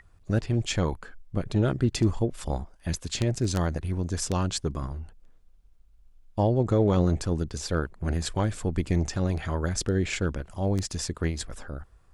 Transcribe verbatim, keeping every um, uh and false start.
Let him choke, but do not be too hopeful, as the chances are that he will dislodge the bone. All will go well until the dessert, when his wife will begin telling how raspberry sherbet always disagrees with her.